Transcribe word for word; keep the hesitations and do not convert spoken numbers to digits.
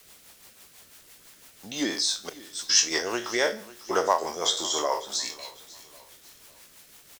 Nils, möchtest du schwerhörig werden oder warum hörst du so laut Musik?